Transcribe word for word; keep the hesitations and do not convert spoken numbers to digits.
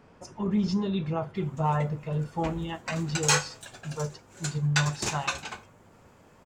was originally drafted by the California Angels but did not sign.